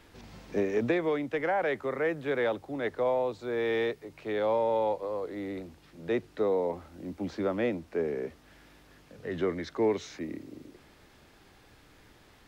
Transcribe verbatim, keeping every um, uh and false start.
Eh, devo integrare e correggere alcune cose che ho, ho detto impulsivamente nei giorni scorsi.